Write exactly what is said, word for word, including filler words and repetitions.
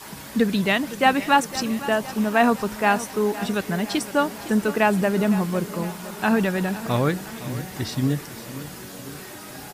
Dobrý den, chtěla bych vás přivítat u nového podcastu Život na nečisto, tentokrát s Davidem Hovorkou. Ahoj Davide. Ahoj, těší mě.